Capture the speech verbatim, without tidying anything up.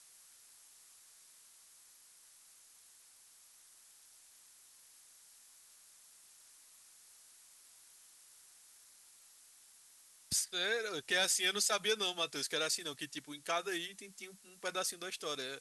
Sério, que é assim, eu não sabia não, Matheus, que era assim não, que tipo, em cada item tinha um um pedacinho da história.